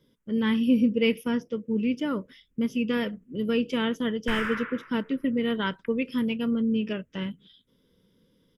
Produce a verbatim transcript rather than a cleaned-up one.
ना ही ब्रेकफास्ट तो भूल ही जाओ। मैं सीधा वही चार साढ़े चार बजे कुछ खाती हूँ, फिर मेरा रात को भी खाने का मन नहीं करता है।